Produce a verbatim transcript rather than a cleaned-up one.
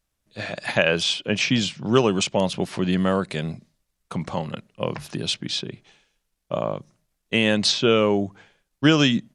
has, and she's really responsible for the American component of the S B C. Uh, and so really